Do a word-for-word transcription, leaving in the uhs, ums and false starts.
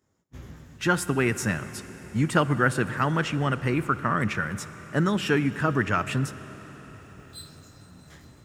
Just the way it sounds. You tell Progressive how much you want to pay for car insurance, and they'll show you coverage options